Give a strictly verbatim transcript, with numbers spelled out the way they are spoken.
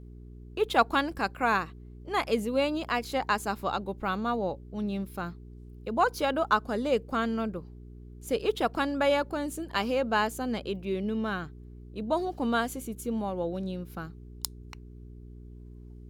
Itwa kwan kakra na eziwenyi akyere asafo agoprama wo unyimfa. Ebotua do akwale kwan no do. Se itwa kwan beye kwansin aheba asa na eduonum a, ibohu kuma sisiti mall wo unyimfa.